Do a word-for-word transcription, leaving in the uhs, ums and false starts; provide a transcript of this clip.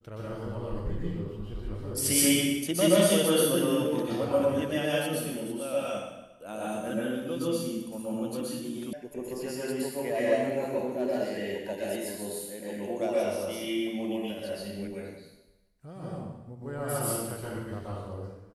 Sí, sí, no, sí, sí, por eso te digo, porque bueno, tiene años que me gusta a tener discos y con un buen sentido. Yo creo que sí es esto que hay una locura de tocadiscos, de locuras así muy bonitas, así muy buenas. Ah, voy a sacar el catálogo.